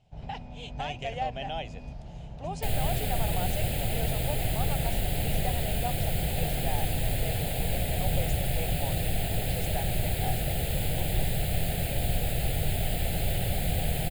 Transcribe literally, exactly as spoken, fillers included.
Näin kertoo me naiset. Plus, että on sitä varmaan sekin, että jos on kovin mahakas, niin sitähän ei jaksa myöskään nopeasti tempoon yksistään mitenkään.